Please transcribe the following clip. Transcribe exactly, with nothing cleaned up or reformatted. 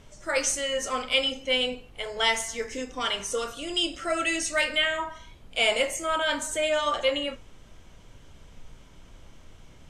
prices on anything unless you're couponing. So if you need produce right now and it's not on sale at any of